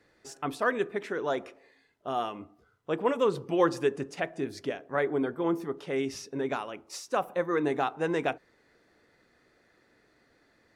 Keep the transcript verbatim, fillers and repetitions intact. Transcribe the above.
I'm starting to picture it like, um, like one of those boards that detectives get, right? When they're going through a case and they got like stuff everywhere and they got, then they got